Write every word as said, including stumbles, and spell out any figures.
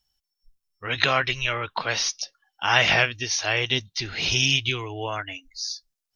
Regarding your request, I have decided to heed your warnings.